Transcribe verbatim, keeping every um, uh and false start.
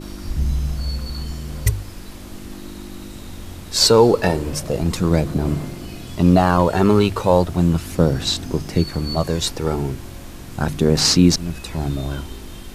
So ends the interregnum, and now Emily Kaldwin the First will take her mother's throne after a season of turmoil.